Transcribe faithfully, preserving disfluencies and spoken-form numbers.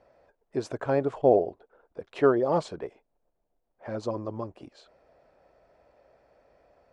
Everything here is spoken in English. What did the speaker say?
is the kind of hold that curiosity has on the monkeys.